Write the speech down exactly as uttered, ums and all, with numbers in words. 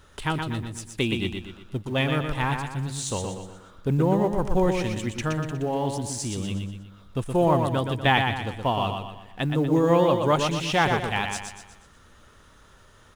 Countenance faded, the glamour passed from his soul. The normal proportions returned to walls and ceiling. The forms melted back into the fog, and the whirl of rushing shadow cats